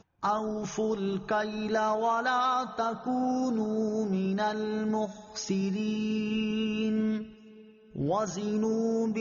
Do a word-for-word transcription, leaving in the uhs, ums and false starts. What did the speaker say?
أوفوا الكيل ولا تكونوا من المخسرين وزنوا